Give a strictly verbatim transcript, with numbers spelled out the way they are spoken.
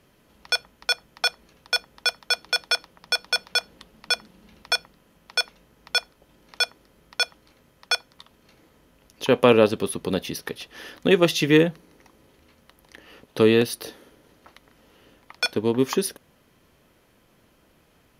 Trzeba parę razy po prostu ponaciskać. No i właściwie to jest, to byłoby wszystko.